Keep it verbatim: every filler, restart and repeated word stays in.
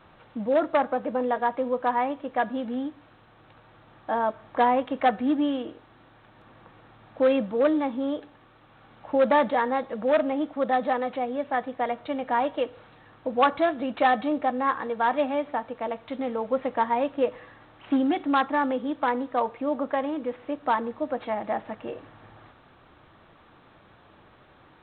Board पर प्रतिबंध लगाते हुए कहा है कि कभी भी आ, कहा है कि कभी भी कोई बोल नहीं खोदा जाना बोर नहीं खोदा जाना चाहिए। साथ ही कलेक्टर ने कहा है कि वाटर रिचार्जिंग करना अनिवार्य है। साथ ही कलेक्टर ने लोगों से कहा है कि सीमित मात्रा में ही पानी का उपयोग करें, जिससे पानी को बचाया जा सके।